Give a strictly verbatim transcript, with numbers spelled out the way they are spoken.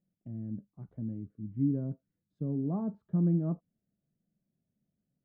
and Akane Fujita. So lots coming up.